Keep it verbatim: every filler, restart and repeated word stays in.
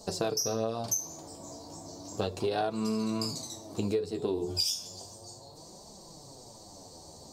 geser ke bagian pinggir situ.